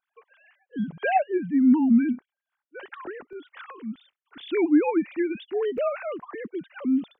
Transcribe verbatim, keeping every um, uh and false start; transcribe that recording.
And that is the moment that Krampus comes. So we always hear the story about how Krampus comes